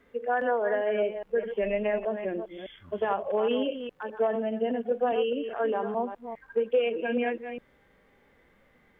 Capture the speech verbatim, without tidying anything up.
de extorsión en educación. O sea, hoy, actualmente en nuestro país, hablamos de que la universidad